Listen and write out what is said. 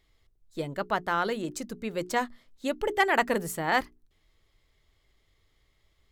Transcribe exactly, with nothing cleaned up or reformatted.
எங்க பார்த்தாலும் எச்சி துப்பி வச்சா எப்படித்தான் நடக்கிறது சார்?